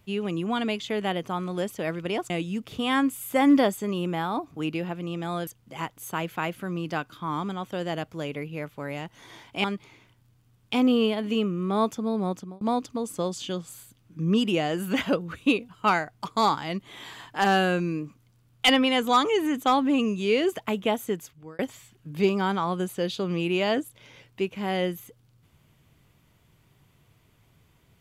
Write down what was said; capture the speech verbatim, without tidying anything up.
you and you want to make sure that it's on the list so everybody else knows, you can send us an email. We do have an email at sci fi for me dot com, and I'll throw that up later here for you. And any of the multiple, multiple, multiple social medias that we are on. Um, and I mean, as long as it's all being used, I guess it's worth being on all the social medias, because